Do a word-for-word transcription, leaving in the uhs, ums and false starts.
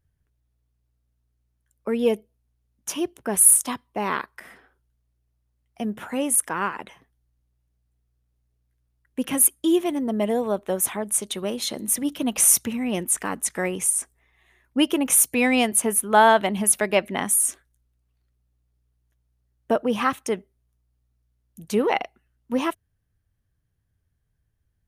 or you take a step back and praise God. Because even in the middle of those hard situations, we can experience God's grace. We can experience His love and His forgiveness. But we have to do it. We have